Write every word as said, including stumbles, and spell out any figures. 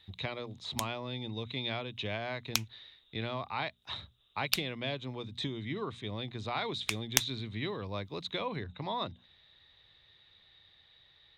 kind of smiling and looking out at Jack. And, you know, I I can't imagine what the two of you are feeling, because I was feeling just as a viewer, like, let's go here. Come on.